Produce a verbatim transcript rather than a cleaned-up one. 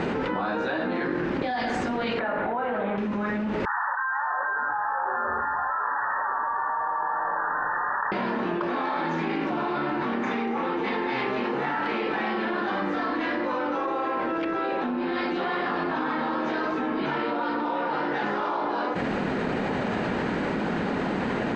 Why is that, dear? He likes to wake up boiling in the morning.